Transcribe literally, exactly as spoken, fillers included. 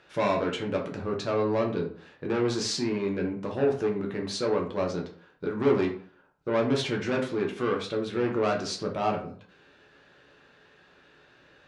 Father turned up at the hotel in London, and there was a scene, and the whole thing became so unpleasant that really, though I missed her dreadfully at first, I was very glad to slip out of it.